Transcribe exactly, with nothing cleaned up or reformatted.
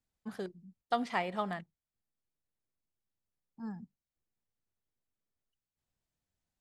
คือต้องใช้เท่านั้นอืม